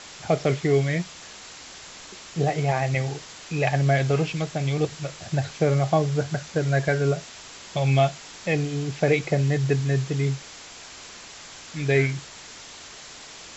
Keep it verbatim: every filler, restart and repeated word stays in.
حصل فيهم ايه؟ لا يعني، يعني ما يقدروش مثلا يقولوا احنا إحنا خسرنا حظ، احنا خسرنا كذا، لا. هما الفريق كان ند بند ليه. ده